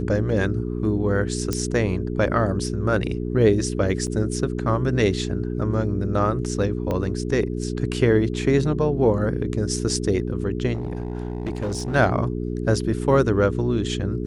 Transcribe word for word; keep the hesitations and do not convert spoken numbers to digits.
by men who were sustained by arms and money, raised by extensive combination among the non-slaveholding states, to carry treasonable war against the state of Virginia, because now, as before the Revolution,